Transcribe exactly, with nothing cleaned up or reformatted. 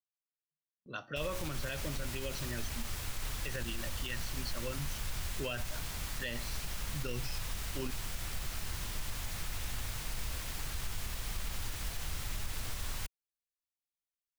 La prova començarà quan sentiu els senyals sonors, és a dir, d'aquí a cinc segons, quatre, tres, dos, un...